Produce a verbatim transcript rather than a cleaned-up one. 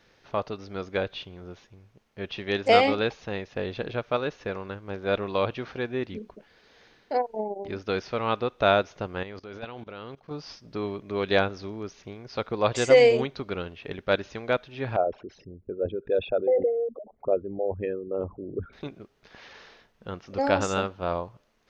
Falta dos meus gatinhos, assim. Eu tive eles na É? adolescência, aí já, já faleceram, né? Mas era o Lorde e o Frederico. E Oh, os dois foram adotados também. Os dois eram brancos, do, do olhar azul, assim. Só que o Lorde era sei. muito grande. Ele parecia um gato de raça, assim. Apesar de eu ter achado ele quase morrendo na rua antes do Nossa. carnaval.